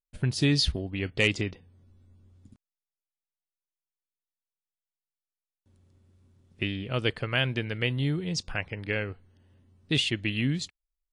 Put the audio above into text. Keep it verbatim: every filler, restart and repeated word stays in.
References will be updated. The other command in the menu is Pack and Go. This should be used